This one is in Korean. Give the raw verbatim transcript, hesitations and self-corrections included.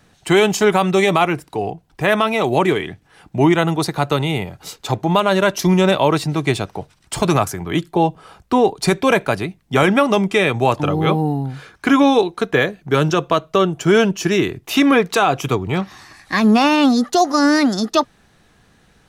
조연출 감독의 말을 듣고 대망의 월요일 모이라는 곳에 갔더니 저뿐만 아니라 중년의 어르신도 계셨고 초등학생도 있고 또 제 또래까지 열 명 넘게 모았더라고요. 오. 그리고 그때 면접 봤던 조연출이 팀을 짜주더군요. 아, 네, 이쪽은 이쪽